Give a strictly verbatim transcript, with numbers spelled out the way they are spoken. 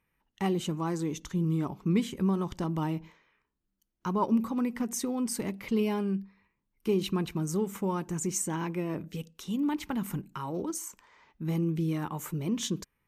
Ehrlicherweise, ich trainiere auch mich immer noch dabei. Aber um Kommunikation zu erklären, gehe ich manchmal so vor, dass ich sage, wir gehen manchmal davon aus, wenn wir auf Menschen